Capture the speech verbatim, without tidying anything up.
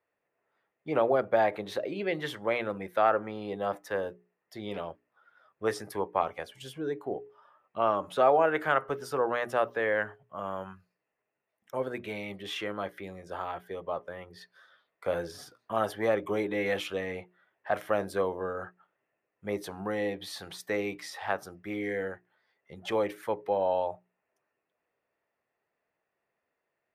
you know, went back and just even just randomly thought of me enough to to you know listen to a podcast, which is really cool. Um, so I wanted to kind of put this little rant out there um, over the game, just share my feelings of how I feel about things. Because honestly, we had a great day yesterday. Had friends over, made some ribs, some steaks, had some beer, enjoyed football.